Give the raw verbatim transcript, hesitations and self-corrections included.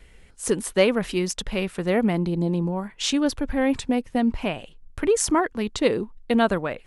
Since they refused to pay for their mending anymore, she was preparing to make them pay, pretty smartly too, in other ways.